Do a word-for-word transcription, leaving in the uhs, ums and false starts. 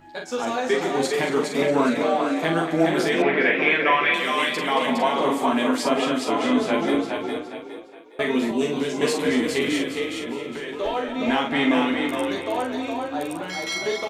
I think it was Kendrick Bourne. Kendrick Bourne was able to get a hand on it to Malcolm Butler for an interception, so Jones had to. I think it was a little bit miscommunication. Not being on me.